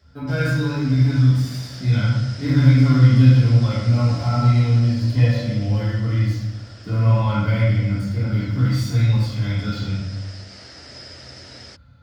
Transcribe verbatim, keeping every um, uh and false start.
Personally, because it's, you know, everything's already digital, like no hardly anyone uses cash anymore. Everybody's doing online banking. It's going to be a pretty seamless transition.